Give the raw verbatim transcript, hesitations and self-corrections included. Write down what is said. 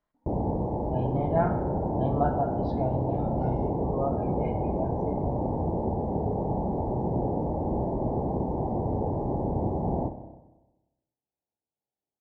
Gainera, hainbat aldizkari eta liburuak ere idatzi du.